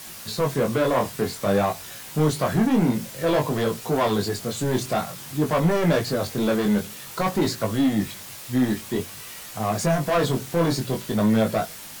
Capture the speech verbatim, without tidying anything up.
Sofia Beloffista ja muista hyvin elokuvallisista syistä jopa meemeiksi asti levinnyt Katiska Vyyhti. Sehän paisui poliisitutkinnan myötä